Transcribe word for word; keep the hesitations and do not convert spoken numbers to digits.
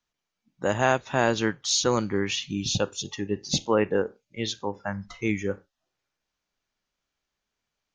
The haphazard cylinders he substituted displayed a musical fantasia.